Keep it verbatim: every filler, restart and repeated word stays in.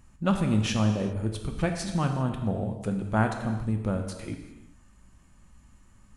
Nothing in shy neighbourhoods perplexes my mind more than the bad company birds keep.